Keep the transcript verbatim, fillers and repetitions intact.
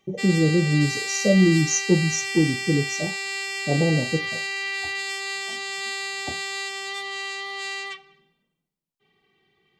composé l'église San Luis Obispo de Tolosa pendant la retraite.